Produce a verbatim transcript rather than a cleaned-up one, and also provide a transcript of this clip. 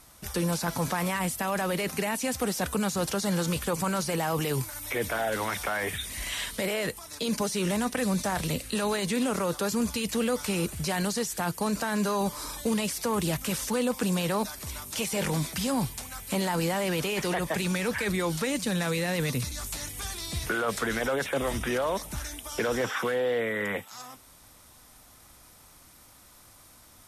Y nos acompaña a esta hora. Beret, gracias por estar con nosotros en los micrófonos de la W. ¿Qué tal? ¿Cómo estáis? Beret, imposible no preguntarle. Lo bello y lo roto es un título que ya nos está contando una historia. ¿Qué fue lo primero que se rompió en la vida de Beret o lo primero que vio bello en la vida de Beret? Lo primero que se rompió creo que fue